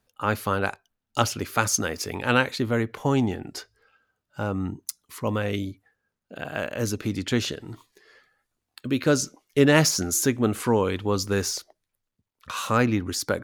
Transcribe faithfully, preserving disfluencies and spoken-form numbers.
I find utterly fascinating and actually very poignant um, from a uh, as a pediatrician, because in essence, Sigmund Freud was this highly respected